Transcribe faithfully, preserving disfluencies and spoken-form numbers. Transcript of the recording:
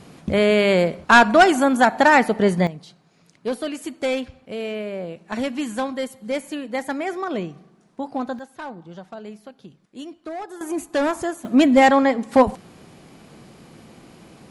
É, há dois anos atrás, senhor presidente, eu solicitei é, a revisão desse, desse, dessa mesma lei, por conta da saúde, eu já falei isso aqui. E em todas as instâncias me deram... Né, for,